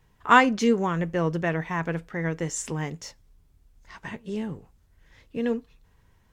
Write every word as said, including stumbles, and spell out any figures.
I do want to build a better habit of prayer this Lent. How about you? You know,